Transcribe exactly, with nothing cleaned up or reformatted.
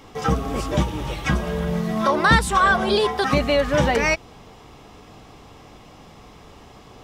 Tomaso, abuelito.